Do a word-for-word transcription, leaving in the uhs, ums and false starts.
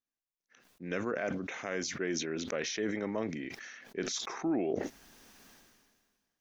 Never advertise razors by shaving a monkey, it's cruel.